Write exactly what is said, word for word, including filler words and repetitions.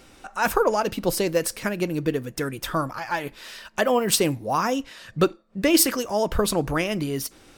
I've heard a lot of people say that's kind of getting a bit of a dirty term. I, I, I don't understand why, but basically all a personal brand is,